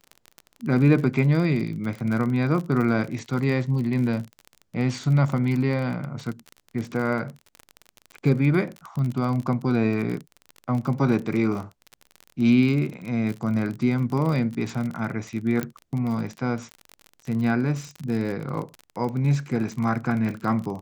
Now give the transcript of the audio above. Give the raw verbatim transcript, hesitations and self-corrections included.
La vi de pequeño y me generó miedo, pero la historia es muy linda. Es una familia, o sea, que está, que vive junto a un campo de, a un campo de trigo. Y eh, con el tiempo empiezan a recibir como estas señales de o- ovnis que les marcan el campo.